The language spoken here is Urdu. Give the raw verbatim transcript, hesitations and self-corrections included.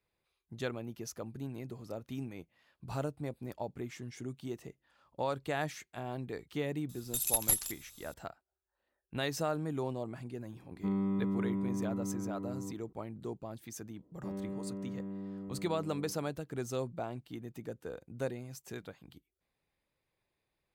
جرمنی کی اس کمپنی نے دو ہزار تین میں بھارت میں اپنے آپریشن شروع کیے تھے اور cash and carry business format پیش کیا تھا۔ نئے سال میں لون اور مہنگے نہیں ہوں گے، ریپو ریٹ میں زیادہ سے زیادہ زیرو پوائنٹ دو پانچ فیصدی بڑھوتری ہو سکتی ہے۔ اس کے بعد لمبے سمے تک ریزرو بینک کی نیتیگت دریں استھر رہیں گی۔